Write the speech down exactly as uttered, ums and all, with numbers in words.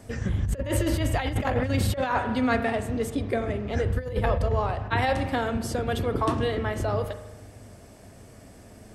So this is just, I just got to really show out and do my best and just keep going, and it really helped a lot. I have become so much more confident in myself.